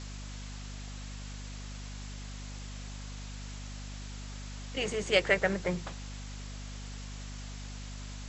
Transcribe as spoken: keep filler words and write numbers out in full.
Sí, sí, sí, exactamente.